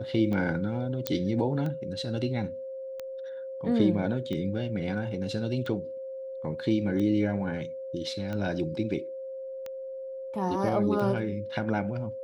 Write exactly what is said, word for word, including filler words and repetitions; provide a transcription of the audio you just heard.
Khi mà nó nói chuyện với bố nó thì nó sẽ nói tiếng Anh, còn khi Ừ. mà nói chuyện với mẹ nó thì nó sẽ nói tiếng Trung, còn khi mà đi, đi ra ngoài thì sẽ là dùng tiếng Việt. Trời Thì ơi có ông gì có ơi, hơi tham lam quá không?